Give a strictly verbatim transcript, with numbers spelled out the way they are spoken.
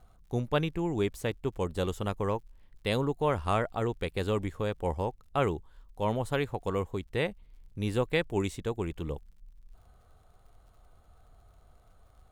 কোম্পানীটোৰ ৱেবছাইটটো পৰ্য্যালোচনা কৰক, তেওঁলোকৰ হাৰ আৰু পেকেজৰ বিষয়ে পঢ়ক আৰু কৰ্মচাৰীসকলৰ সৈতে নিজকে পৰিচিত কৰি তোলক।